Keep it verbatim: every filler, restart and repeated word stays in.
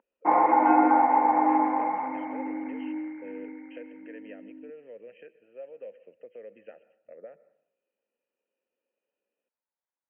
Przed gremiami, które wywodzą się z zawodowców. To, co robi Z A S, prawda?